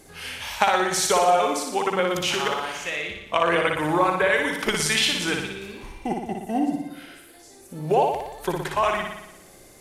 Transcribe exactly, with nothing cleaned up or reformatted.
Harry Styles, Watermelon Sugar. Oh, I see. Ariana Grande with Positions and... Mm. What? From Cardi...